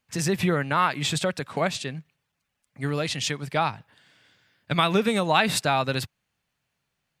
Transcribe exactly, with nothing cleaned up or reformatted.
It's as if you are not. You should start to question your relationship with God. Am I living a lifestyle that is